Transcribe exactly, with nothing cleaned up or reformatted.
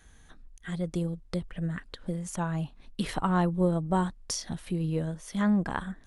added the old diplomat with a sigh. "If I were but a few years younger,